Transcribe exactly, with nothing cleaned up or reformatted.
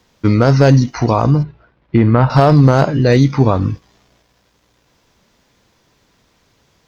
de Mavalipuram et Mahamalaipuram.